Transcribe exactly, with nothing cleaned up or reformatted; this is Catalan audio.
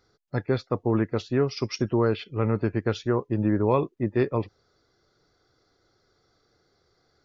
Aquesta publicació substitueix la notificació individual i té els